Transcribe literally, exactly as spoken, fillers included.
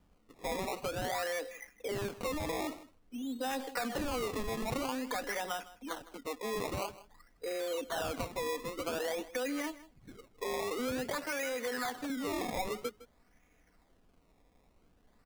Vamos a tener eh, como las campañas de memoria, carteras más, más tipo puro, ¿no? Eh, para el campo de punto para la historia. Eh, y en el caso de, del marxismo, a veces